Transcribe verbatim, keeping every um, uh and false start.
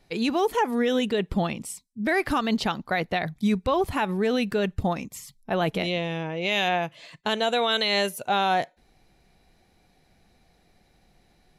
You both have really good points. Very common chunk right there. You both have really good points. I like it. Yeah, yeah. Another one is uh,